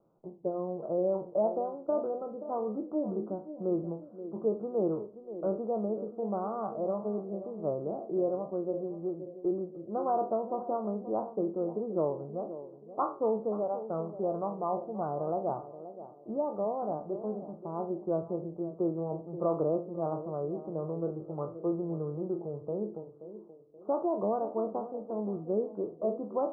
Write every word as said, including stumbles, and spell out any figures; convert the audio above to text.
Então, é, é até um problema de saúde pública mesmo. Porque, primeiro, antigamente fumar era uma coisa de gente velha e era uma coisa de, de ele não era tão socialmente aceito entre jovens, né? Passou-se a geração que era normal fumar, era legal. E agora, depois dessa fase, que eu acho que a gente teve um, um progresso em relação a isso, né? O número de fumantes foi diminuindo com o tempo. Só que agora, com essa ascensão dos vapes, é tipo, é